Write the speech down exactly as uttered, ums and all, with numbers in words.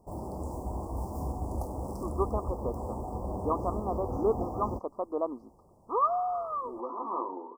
Sous aucun prétexte. Et on termine avec le bon plan de cette fête de la musique. Oh, wow.